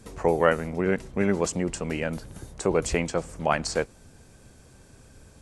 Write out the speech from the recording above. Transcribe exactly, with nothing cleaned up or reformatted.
Programming really, really was new to me and took a change of mindset.